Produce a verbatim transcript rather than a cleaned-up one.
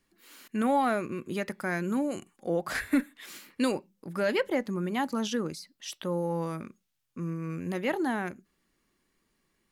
Но я такая, ну, ок. Ну, в голове при этом у меня отложилось, что, наверное,